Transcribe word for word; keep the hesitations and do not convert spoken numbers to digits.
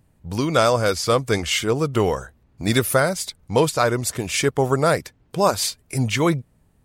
Blue Nile has something she'll adore. Need it fast? Most items can ship overnight. Plus, enjoy